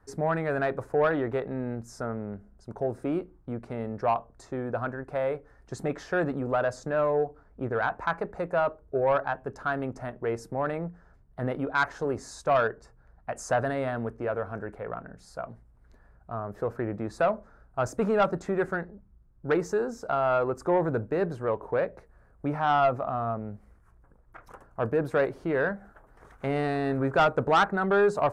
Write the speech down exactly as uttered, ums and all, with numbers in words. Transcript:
This morning or the night before you're getting some, some cold feet, you can drop to the one hundred K. Just make sure that you let us know either at packet pickup or at the timing tent race morning, and that you actually start at seven A M with the other one hundred K runners. So um, feel free to do so. Uh, speaking about the two different races, uh, let's go over the bibs real quick. We have um, our bibs right here, and we've got the black numbers are